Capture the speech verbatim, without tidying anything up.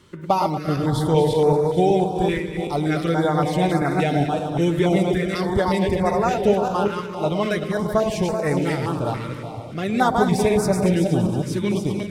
Banco, questo Conte, allenatore della nazionale, ne abbiamo ovviamente ampiamente parlato, ma la domanda che faccio è un'altra. Ma il Napoli senza Antonio Conte, secondo te